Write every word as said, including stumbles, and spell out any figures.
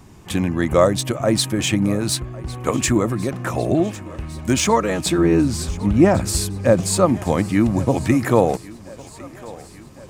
In regards to ice fishing is, don't you ever get cold? The short answer is yes, at some point you will be cold.